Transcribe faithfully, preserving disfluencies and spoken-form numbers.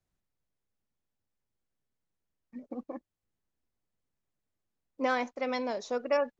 No, es tremendo. Yo creo